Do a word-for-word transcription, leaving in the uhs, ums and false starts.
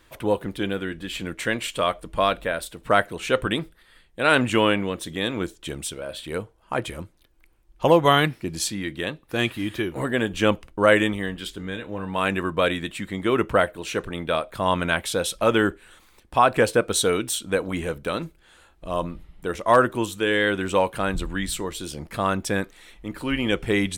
Welcome to another edition of Trench Talk, the podcast of practical shepherding. And I'm joined once again with Jim Savastio. Hi, Jim. Hello, Brian. Good to see you again. Thank you, too. We're going to jump right in here in just a minute. I want to remind everybody that you can go to practical shepherding dot com and access other podcast episodes that we have done. Um, there's articles there. There's all kinds of resources and content, including a page